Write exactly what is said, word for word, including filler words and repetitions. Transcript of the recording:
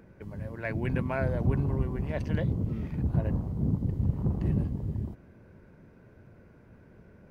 It was like wind, the wind we went yesterday. Mm.